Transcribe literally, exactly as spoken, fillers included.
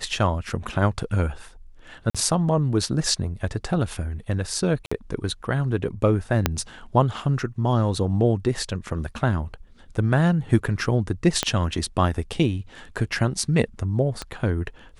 charge from cloud to earth, and someone was listening at a telephone in a circuit that was grounded at both ends, one hundred miles or more distant from the cloud. The man who controlled the discharges by the key could transmit the Morse code